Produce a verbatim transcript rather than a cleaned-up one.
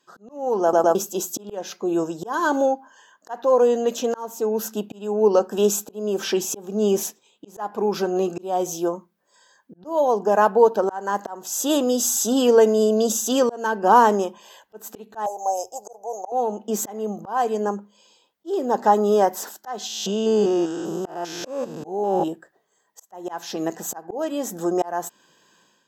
пхнула вместе с тележкою в яму, которую начинался узкий переулок, весь стремившийся вниз и запруженный грязью. Долго работала она там всеми силами и месила ногами, подстрекаемая и горбуном, и самим барином, и, наконец, втащила Бобик, стоявший на косогоре с двумя растущими